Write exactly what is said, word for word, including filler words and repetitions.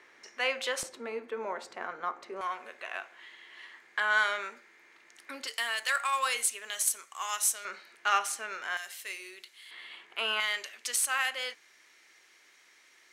They've just moved to Morristown not too long ago. Um, uh, they're always giving us some awesome, awesome uh, food. And I've decided